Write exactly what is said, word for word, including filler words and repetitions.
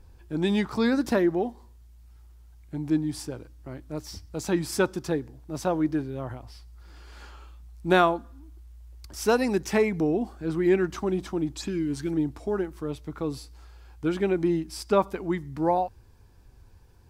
And then you clear the table, and then you set it, right? That's, that's how you set the table. That's how we did it at our house. Now, setting the table as we enter twenty twenty-two is going to be important for us because there's going to be stuff that we've brought